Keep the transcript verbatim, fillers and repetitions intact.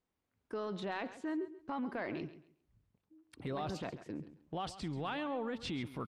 Michael Jackson? Paul McCartney. He Michael lost, Jackson. Lost to Lionel Richie for